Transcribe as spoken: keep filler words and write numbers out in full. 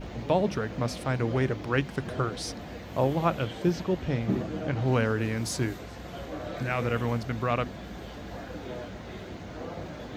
Baldric must find a way to break the curse. A lot of physical pain and hilarity ensue. Now that everyone's been brought up